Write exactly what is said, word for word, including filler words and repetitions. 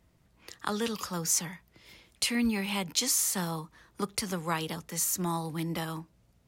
A little closer. Turn your head just so. Look to the right out this small window.